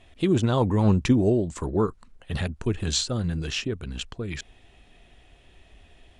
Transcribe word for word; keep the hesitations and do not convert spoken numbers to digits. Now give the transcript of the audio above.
He was now grown too old for work and had put his son in the ship in his place.